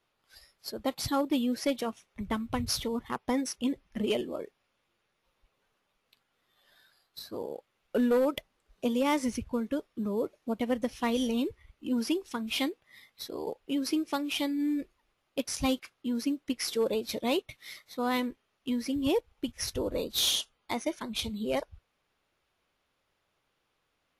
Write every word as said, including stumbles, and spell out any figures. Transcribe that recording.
So that's how the usage of dump and store happens in real world. So load alias is equal to load whatever the file name using function. So using function, it's like using pig storage, right? So I'm using a pig storage as a function here.